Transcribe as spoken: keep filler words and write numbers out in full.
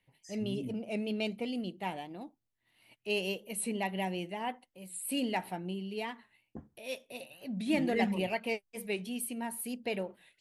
en mi, Sí, en, en mi mente limitada, ¿no? Eh, eh, sin la gravedad, eh, sin la familia, eh, eh, viendo la lejos. Tierra que es bellísima, sí, pero